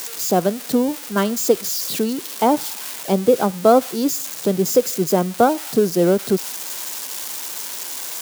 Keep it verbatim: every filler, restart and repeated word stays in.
seven two nine six three F and date of birth is twenty-sixth December two thousand two.